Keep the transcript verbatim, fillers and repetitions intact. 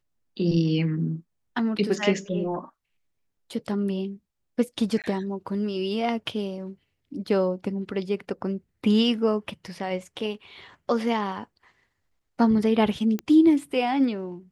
Y, Amor, y tú pues que sabes es que como, yo también, pues que yo te amo con mi vida, que yo tengo un proyecto contigo, que tú sabes que, o sea, vamos a ir a Argentina este año.